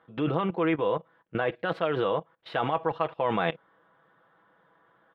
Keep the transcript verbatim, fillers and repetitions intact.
উদ্বোধন কৰিব নাট্যাচাৰ্য শ্যামাপ্ৰসাদ শৰ্মাই।